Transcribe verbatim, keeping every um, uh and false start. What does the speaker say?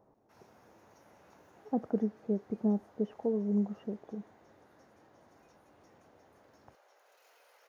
Открытие пятнадцатой школы в Ингушетии.